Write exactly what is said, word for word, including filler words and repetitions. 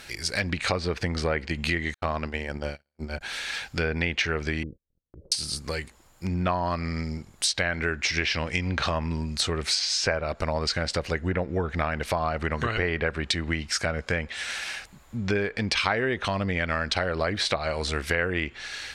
And because of things like the gig economy and the and the, the nature of the like non-standard traditional income sort of setup and all this kind of stuff, like we don't work nine to five, we don't get right. paid every two weeks kind of thing. The entire economy and our entire lifestyles are very